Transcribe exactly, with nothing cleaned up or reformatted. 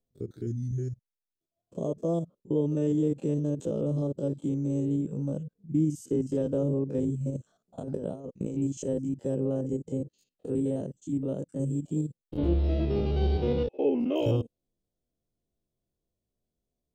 लग रही है। पापा, वो मैं ये कहना चाह रहा था कि मेरी उम्र बीस से ज़्यादा हो गई है। अगर आप मेरी शादी करवा देते तो ये अच्छी बात नहीं थी। Oh no!